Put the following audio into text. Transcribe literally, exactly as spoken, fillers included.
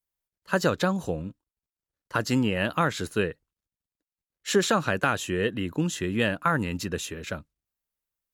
他叫张红，他今年二十岁，是上海大学理工学院二年级的学生。